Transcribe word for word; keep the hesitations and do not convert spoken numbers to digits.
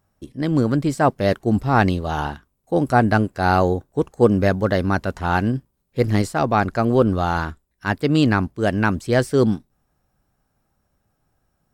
ในมื้อวันที่ยี่สิบแปดกุมภาพันธ์นี้ว่าโครงการดังกล่าวขุดค้นแบบบ่ได้มาตรฐานเฮ็ดให้ชาวบ้านกังวลว่าอาจจะมีน้ำเปื้อนน้ำเสียซึม